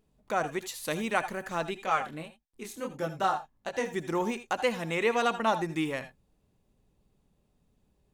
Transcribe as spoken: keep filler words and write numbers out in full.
ਘਰ ਵਿੱਚ ਸਹੀ ਰੱਖ-ਰਖਾਅ ਦੀ ਘਾਟ ਨੇ ਇਸ ਨੂੰ ਗੰਦਾ ਅਤੇ ਵਿਦਰੋਹੀ ਅਤੇ ਹਨੇਰੇ ਵਾਲਾ ਬਣਾ ਦਿੰਦੀ ਹੈ।